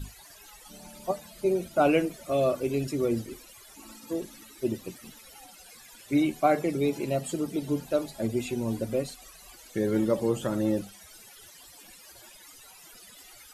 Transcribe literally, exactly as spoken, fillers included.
Marketing talent uh, agency wise. So he looked at me. We parted ways in absolutely good terms. I wish him all the best. Farewell का post आने